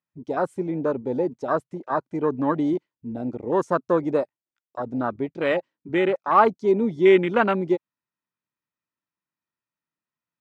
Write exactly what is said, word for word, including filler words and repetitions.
Gas cylinder ಬೆಲೆ ಜಾಸ್ತಿ ಆಗ್ತಿರೋದ್ ನೋಡಿ ನಂಗ್ ರೋಸ್ ಹತ್ತೋಗಿದೆ. ಅದ್ನ ಬಿಟ್ರೆ ಬೇರೆ ಆಯ್ಕೆನೂ ಏನಿಲ್ಲ ನಮ್ಗೆ.